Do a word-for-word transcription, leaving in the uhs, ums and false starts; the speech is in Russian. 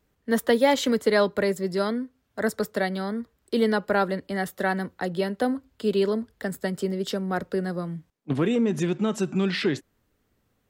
Настоящий материал произведен, распространен или направлен иностранным агентом Кириллом Константиновичем Мартыновым. Время девятнадцать ноль шесть.